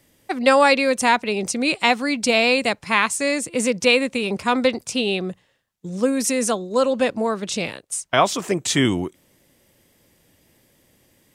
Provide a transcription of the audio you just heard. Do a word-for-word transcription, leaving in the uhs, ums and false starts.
I have no idea what's happening. And to me, every day that passes is a day that the incumbent team loses a little bit more of a chance. I also think, too,